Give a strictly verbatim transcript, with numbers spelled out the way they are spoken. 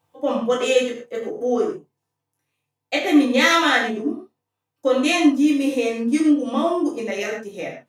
hokon boɗejo e ko ɓoyi etemi nyamani ɗum ko nden jimi hen ngirngu mawngu ina yalti hen